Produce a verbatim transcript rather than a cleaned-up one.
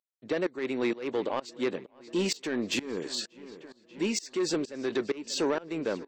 denigratingly labeled Ostjuden, Eastern Jews. These schisms and the debate surrounding them